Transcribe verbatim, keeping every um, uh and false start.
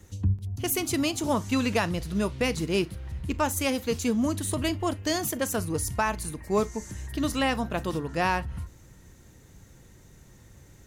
Recentemente rompi o ligamento do meu pé direito e passei a refletir muito sobre a importância dessas duas partes do corpo que nos levam para todo lugar,